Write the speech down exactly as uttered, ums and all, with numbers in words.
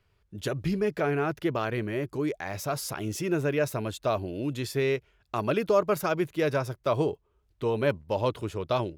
جب بھی میں کائنات کے بارے میں کوئی ایسا سائنسی نظریہ سمجھتا ہوں جسے عملی طور پر ثابت کیا جا سکتا ہو تو میں بہت خوش ہوتا ہوں۔